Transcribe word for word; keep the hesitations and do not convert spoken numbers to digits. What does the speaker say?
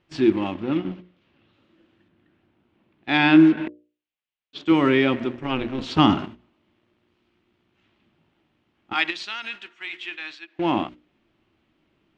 of them, and the story of the prodigal son. I decided to preach it as it was.